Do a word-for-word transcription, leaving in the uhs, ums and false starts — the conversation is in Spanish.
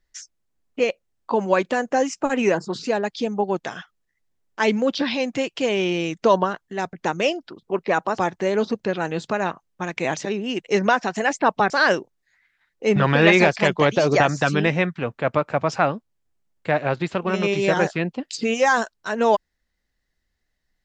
Que como hay tanta disparidad social aquí en Bogotá, hay mucha gente que toma la apartamentos porque da parte de los subterráneos para, para quedarse a vivir. Es más, hacen hasta pasado No en, me en las digas, que, acuérdate, dam- alcantarillas, dame un ¿sí? ejemplo. ¿Qué ha, pa- qué ha pasado? ¿Qué ha- ¿Has visto alguna Eh, noticia ah, reciente? sí, ah, ah, no,